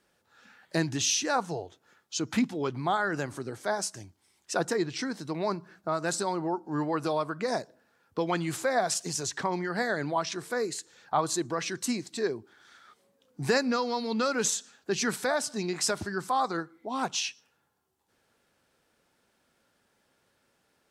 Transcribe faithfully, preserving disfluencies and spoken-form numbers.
and disheveled, so people admire them for their fasting. So I tell you the truth, that the one, uh, that's the only reward they'll ever get. But when you fast, he says, comb your hair and wash your face. I would say brush your teeth too. Then no one will notice that you're fasting except for your Father. Watch.